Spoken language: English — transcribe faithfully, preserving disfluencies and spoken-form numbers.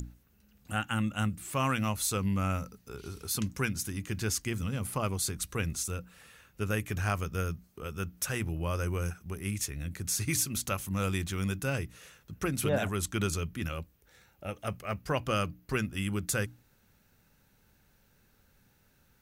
uh, and and firing off some uh, some prints that you could just give them, you know, five or six prints that that they could have at the at the table while they were, were eating, and could see some stuff from earlier during the day. The prints were yeah. never as good as a you know a, a, a proper print that you would take